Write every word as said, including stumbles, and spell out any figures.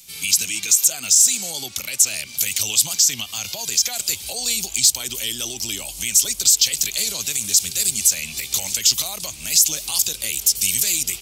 Izdevīgas cenas zīmolu precēm. Veikalos Maksima ar paldies karti olīvu izpaidu eļļa Luglio. viens litrs četri eiro deviņdesmit deviņi centi. Konfekšu kārba Nestle After Eight. Divi veidi.